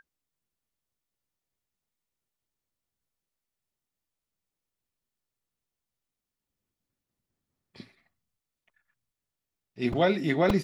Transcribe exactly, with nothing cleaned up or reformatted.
Igual, igual y